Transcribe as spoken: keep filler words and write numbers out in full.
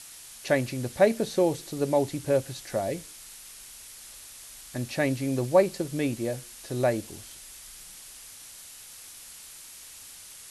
changing the paper source to the multi-purpose tray, and changing the weight of media to labels.